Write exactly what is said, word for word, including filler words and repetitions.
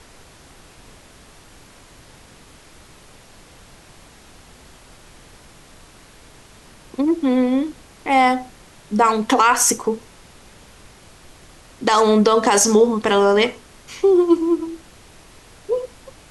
Uhum. É. Dá um clássico. Dá um Dom Casmurro pra ela ler.